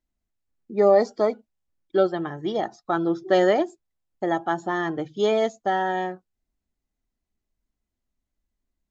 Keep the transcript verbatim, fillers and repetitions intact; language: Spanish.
Yo estoy los demás días, cuando ustedes se la pasan de fiesta.